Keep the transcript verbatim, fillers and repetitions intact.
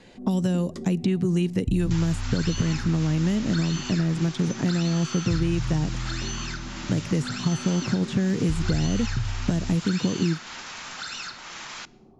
Although I do believe that you must build a brand from alignment, and and as much as and I also believe that like this hustle culture is dead, but I think what we've